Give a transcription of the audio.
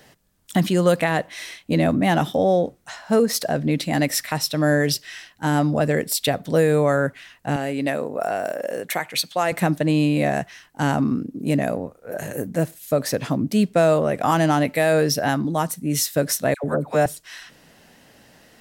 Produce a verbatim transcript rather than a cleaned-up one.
If you look at, you know, man, a whole host of Nutanix customers, um, whether it's JetBlue or, uh, you know, uh, Tractor Supply Company, uh, um, you know, uh, the folks at Home Depot, like on and on it goes. Um, lots of these folks that I work with